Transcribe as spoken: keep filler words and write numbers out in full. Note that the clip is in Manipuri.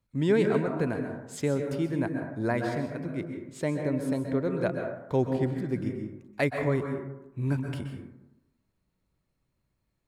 ꯃꯤꯑꯣꯏ ꯑꯃꯠꯇꯅ ꯁꯦꯜ ꯊꯤꯗꯅ ꯂꯥꯏꯁꯪ ꯑꯗꯨꯒꯤ ꯁꯦꯡꯛꯇꯝ ꯁꯦꯡꯛꯇꯣꯔꯝꯗ ꯀꯧꯈꯤꯕꯗꯨꯗꯒꯤ ꯑꯩꯈꯣꯏ ꯉꯛꯈꯤ꯫